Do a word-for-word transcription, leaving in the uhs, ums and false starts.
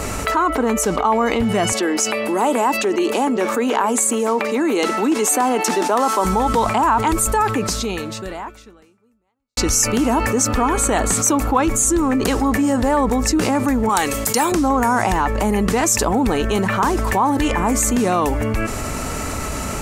Confidence of our investors. Right after the end of pre-I C O period, we decided to develop a mobile app and stock exchange. But actually, to speed up this process, so quite soon it will be available to everyone. Download our app and invest only in high-quality I C O.